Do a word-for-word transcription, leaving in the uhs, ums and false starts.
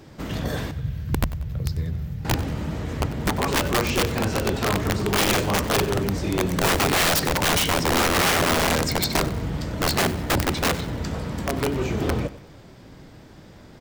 That was good. The first shift kind of set the tone in terms of the way you guys want to play the urgency and basketball questions and answers to it. That's good. Good job. How good was your